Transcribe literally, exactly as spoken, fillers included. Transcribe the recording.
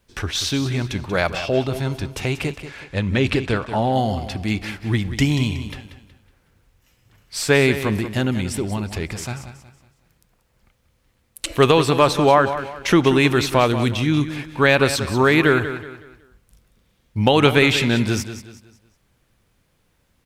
pursue him, to grab hold of him, to take it and make it their own, to be redeemed, saved from the enemies that want to take us out. For those of us who are true believers, Father, would you grant us greater motivation and desire